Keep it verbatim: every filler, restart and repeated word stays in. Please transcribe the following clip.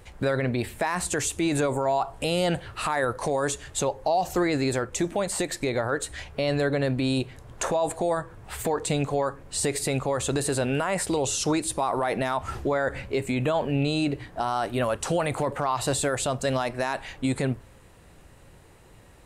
They're going to be faster speeds overall and higher cores. So all three of these are two point six gigahertz, and they're going to be twelve core, fourteen core, sixteen core. So this is a nice little sweet spot right now where if you don't need uh, you know, a twenty core processor or something like that, you can